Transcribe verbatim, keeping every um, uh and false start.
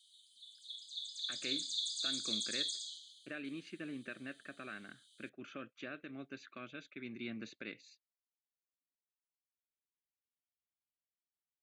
Aquell, tan concret, era l'inici de la Internet catalana, precursor ja de moltes coses que vindrien després.